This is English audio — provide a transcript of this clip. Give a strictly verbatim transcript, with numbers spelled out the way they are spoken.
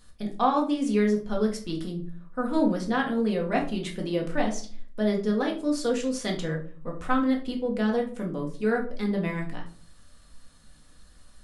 In all these years of public speaking, her home was not only a refuge for the oppressed, but a delightful social center where prominent people gathered from both Europe and America.